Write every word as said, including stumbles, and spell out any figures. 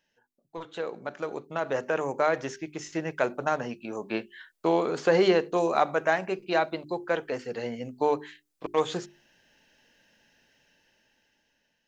कुछ मतलब उतना बेहतर होगा जिसकी किसी ने कल्पना नहीं की होगी। तो सही है, तो आप बताएंगे कि आप इनको कर कैसे रहे हैं, इनको प्रोसेस।